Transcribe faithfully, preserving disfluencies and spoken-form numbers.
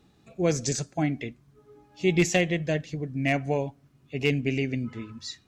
was disappointed. He decided that he would never again believe in dreams.